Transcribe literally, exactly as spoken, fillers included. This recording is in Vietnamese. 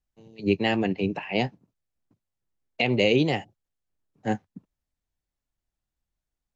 Việt Nam mình hiện tại á, em để ý nè. Hả?